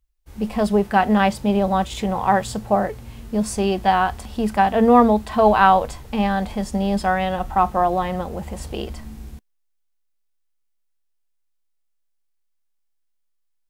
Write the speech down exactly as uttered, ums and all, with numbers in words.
because we've got nice medial longitudinal arch support, you'll see that he's got a normal toe out and his knees are in a proper alignment with his feet.